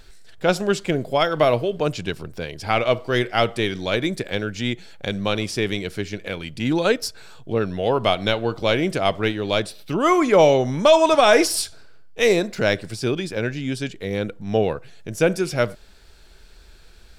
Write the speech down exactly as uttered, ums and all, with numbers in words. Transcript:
Customers can inquire about a whole bunch of different things. How to upgrade outdated lighting to energy and money-saving efficient L E D lights. Learn more about network lighting to operate your lights through your mobile device. And track your facility's energy usage and more. Incentives have